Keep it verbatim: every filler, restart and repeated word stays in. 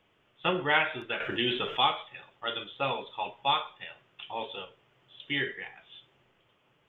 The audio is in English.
Some grasses that produce a foxtail are themselves called foxtail, also spear grass.